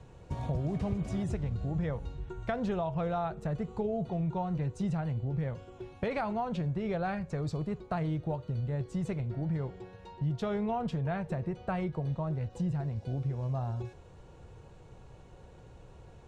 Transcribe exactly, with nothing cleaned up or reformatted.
普通知識型股票，跟住落去啦，就係啲高槓桿嘅資產型股票。比較安全啲嘅咧，就要數啲帝國型嘅知識型股票，而最安全咧就係啲低槓桿嘅資產型股票啊嘛。